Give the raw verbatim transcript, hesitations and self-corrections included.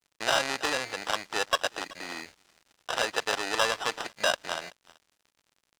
หน้านี้ก็ยังเห็นทำตัวปกติดีใครจะไปรู้แล้วว่าเขาคิดแบบนั้น